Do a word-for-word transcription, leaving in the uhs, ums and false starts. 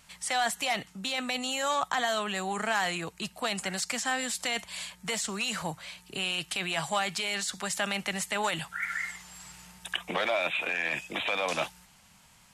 Sebastián, bienvenido a la W Radio y cuéntenos qué sabe usted de su hijo eh, que viajó ayer supuestamente en este vuelo. Buenas, eh, ¿cómo está Laura?